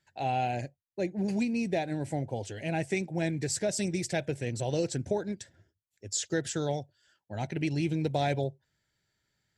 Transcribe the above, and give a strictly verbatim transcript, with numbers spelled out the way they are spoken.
Uh, like we need that in reform culture. And I think when discussing these type of things, although it's important, it's scriptural, we're not going to be leaving the Bible.